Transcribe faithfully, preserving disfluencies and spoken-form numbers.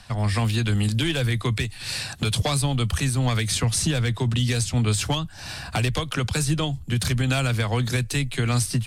En janvier deux mille deux, il avait écopé de trois ans de prison avec sursis avec obligation de soins. À l'époque, le président du tribunal avait regretté que l'institut